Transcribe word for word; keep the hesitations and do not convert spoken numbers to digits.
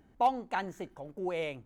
ป้องกันสิทธิ์ของกูเอง